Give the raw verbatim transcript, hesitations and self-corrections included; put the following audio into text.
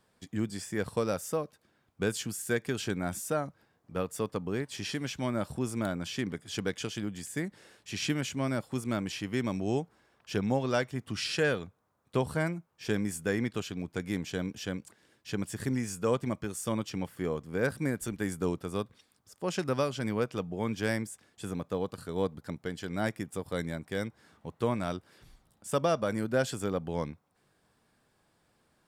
יו ג'י סי יכול לעשות, באיזשהו סקר שנעשה בארצות הברית, שישים ושמונה אחוז מהאנשים, שבהקשר של יו ג'י סי, שישים ושמונה אחוז מהמשיבים אמרו שהם more likely to share תוכן שהם מזדהים איתו של מותגים, שהם, שהם, שמצליחים להזדהות עם הפרסונות שמופיעות. ואיך מייצרים את ההזדהות הזאת? בסופו של דבר שאני רואה את לברון ג'יימס, שזה מטרות אחרות בקמפיין של נייקי, לצורך העניין, כן? או טונל, סבבה, אני יודע שזה לברון.